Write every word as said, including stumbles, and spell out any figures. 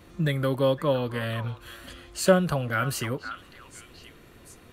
令到嗰個嘅傷痛減少。